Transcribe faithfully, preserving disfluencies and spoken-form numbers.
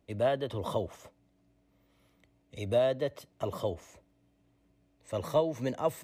عبادة الخوف، عبادة الخوف. فالخوف من